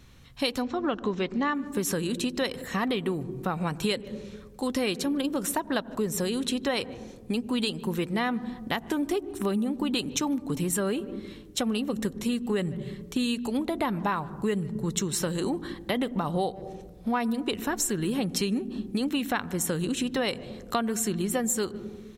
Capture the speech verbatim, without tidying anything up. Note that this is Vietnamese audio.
Hệ thống pháp luật của Việt Nam về sở hữu trí tuệ khá đầy đủ và hoàn thiện. Cụ thể, trong lĩnh vực xác lập quyền sở hữu trí tuệ, những quy định của Việt Nam đã tương thích với những quy định chung của thế giới. Trong lĩnh vực thực thi quyền thì cũng đã đảm bảo quyền của chủ sở hữu đã được bảo hộ. Ngoài những biện pháp xử lý hành chính, những vi phạm về sở hữu trí tuệ còn được xử lý dân sự.